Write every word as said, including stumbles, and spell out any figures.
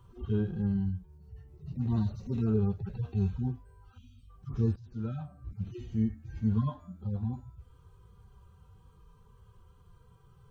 Et, euh, dans le pattern et tout, reste là, suivant, pardon.